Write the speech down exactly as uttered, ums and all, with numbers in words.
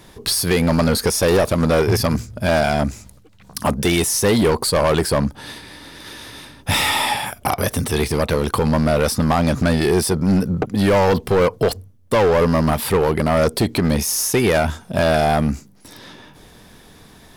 uppsving, om man nu ska säga att, men det, liksom, eh, att det i sig också har liksom, jag vet inte riktigt vart jag vill komma med resonemanget, men jag har hållit på i åtta år med de här frågorna och jag tycker mig se eh,